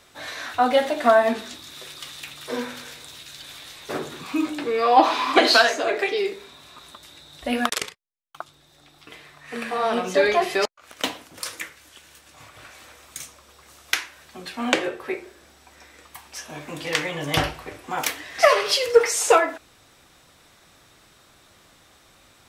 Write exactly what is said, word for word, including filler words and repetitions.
I'll get the car. Oh, it's so quick, cute. They were. Come on, I'm so doing film. I'm trying to do it quick so I can get her in and out quick. Mum. She looks so.